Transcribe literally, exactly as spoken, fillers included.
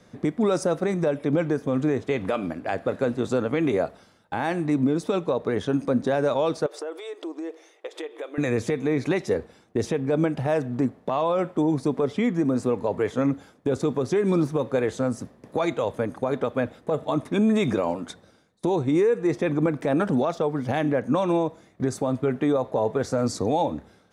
People are suffering, the ultimate responsibility is the state government as per Constitution of India. And the municipal corporation, panchayat are all subservient to the state government and the state legislature. The state government has the power to supersede the municipal corporation. They supersede municipal corporations quite often, quite often for on flimsy grounds. So here the state government cannot wash off its hand that no, no, responsibility of corporations so on.